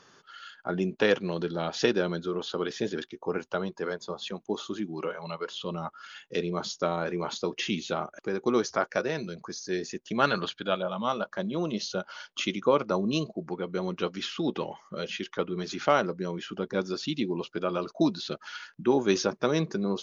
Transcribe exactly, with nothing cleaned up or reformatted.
all'interno della sede della Mezzorossa palestinese, perché correttamente pensano sia un posto sicuro, e una persona è rimasta, è rimasta uccisa. Per quello che sta accadendo in queste settimane all'ospedale Al-Amal a Khan Yunis ci ricorda un incubo che abbiamo già vissuto eh, circa due mesi fa, e l'abbiamo vissuto a Gaza City con l'ospedale Al-Quds, dove esattamente nello